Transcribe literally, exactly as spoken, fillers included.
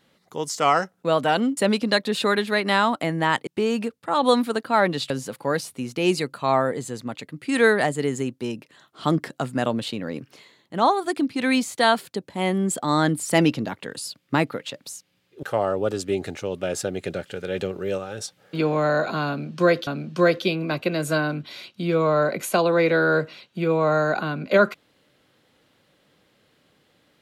Gold star. Well done. Semiconductor shortage right now, and that big problem for the car industry. Because, of course, these days your car is as much a computer as it is a big hunk of metal machinery. And all of the computer-y stuff depends on semiconductors, microchips. Car, what is being controlled by a semiconductor that I don't realize? Your um, brake, um, braking mechanism, your accelerator, your um, air